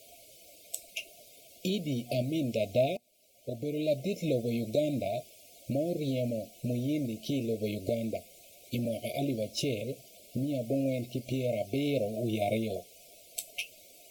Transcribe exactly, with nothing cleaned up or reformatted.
Idi Amin Dada obedo ladit lobo Uganda ma oryemo muyindi ki lobo Uganda i mwaka alip acel mia abongwen ki pyera abiro wi aryo.